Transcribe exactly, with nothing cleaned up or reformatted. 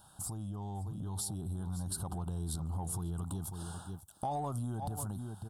Hopefully you'll you'll see it here in the next couple of days, and hopefully it'll give all of you a different